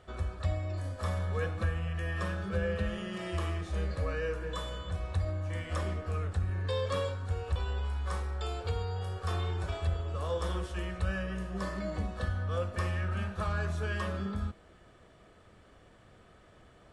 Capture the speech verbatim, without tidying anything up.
When maiden faces wearing cheaper hair, though she may appear enticing,